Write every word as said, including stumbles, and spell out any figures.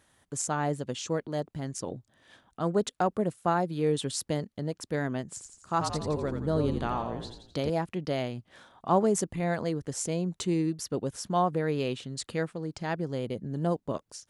the size of a short lead pencil, on which upward of five years were spent in experiments costing over a million dollars, day after day, always apparently with the same tubes but with small variations carefully tabulated in the notebooks.